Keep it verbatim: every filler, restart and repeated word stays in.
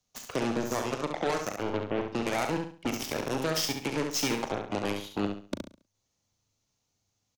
können besondere Kurse angeboten werden, die sich an unterschiedliche Zielgruppen richten.